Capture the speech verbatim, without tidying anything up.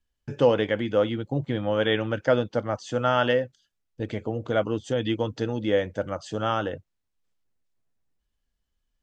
settore, capito? Io comunque mi muoverei in un mercato internazionale perché comunque la produzione di contenuti è internazionale.